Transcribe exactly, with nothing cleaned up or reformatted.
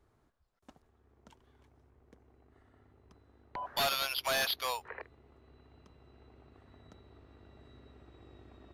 Madovans, my escort.